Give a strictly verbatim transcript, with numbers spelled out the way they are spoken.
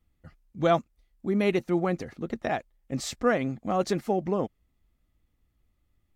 Well, we made it through winter. Look at that. And spring, well, it's in full bloom.